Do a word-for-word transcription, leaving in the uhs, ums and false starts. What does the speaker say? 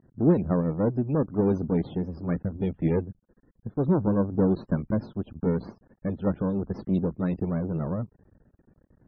The wind, however, did not grow as boisterous as might have been feared. It was not one of those tempests which burst and rush on with a speed of ninety miles an hour.